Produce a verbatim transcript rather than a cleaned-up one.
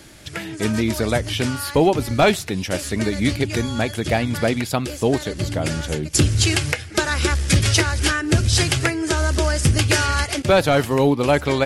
in these elections. But what was most interesting, that UKIP didn't make the gains maybe some thought it was going to. Teach you, but I have to charge my milkshake brings all the boys to the yard. And but overall, the local